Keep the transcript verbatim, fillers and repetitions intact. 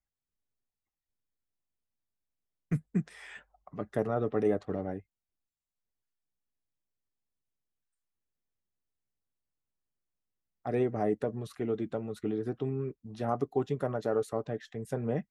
अब करना तो पड़ेगा थोड़ा भाई। अरे भाई तब मुश्किल होती, तब मुश्किल होती। जैसे तुम जहाँ पे कोचिंग करना चाह रहे हो साउथ एक्सटेंशन में,